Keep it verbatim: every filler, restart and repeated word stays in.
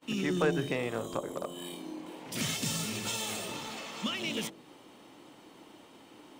If you play this game, you know what I'm talking about. My name is